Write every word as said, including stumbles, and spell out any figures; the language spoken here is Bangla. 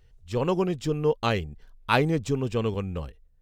জনগণের জন্য আইন, আইনের জন্য জনগণ নয়